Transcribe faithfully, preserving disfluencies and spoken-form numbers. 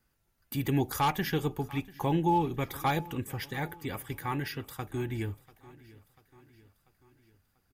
Die Demokratische Republik Kongo übertreibt und verstärkt die afrikanische Tragödie.